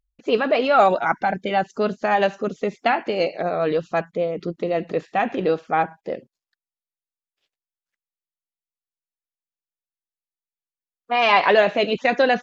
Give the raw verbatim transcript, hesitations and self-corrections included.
Sì, vabbè, io a parte la scorsa, la scorsa estate, eh, le ho fatte tutte le altre estati, le ho fatte. Eh, allora, se hai iniziato la